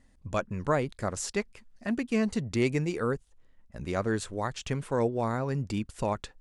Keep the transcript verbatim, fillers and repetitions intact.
Button-Bright got a stick and began to dig in the earth, and the others watched him for a while in deep thought.